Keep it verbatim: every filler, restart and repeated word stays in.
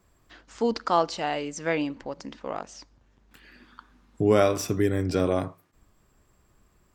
Food culture is very important for us. Well, Sabina and Jara,